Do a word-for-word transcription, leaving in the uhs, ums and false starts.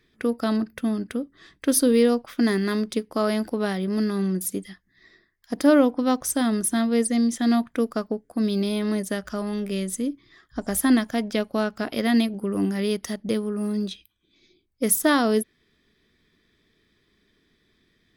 tuuka mu ttuntu tusuubira okufuna nnamutikkwa w'enkuba alimu n'omuzira. Ate olw'okuva ku ssaawa musanvu ez'emisana okutuuka ku kkumi n'emu ez'akawungeezi, akasana kajja kwaka era n'eggulu nga lyetadde bulungi. Essaawa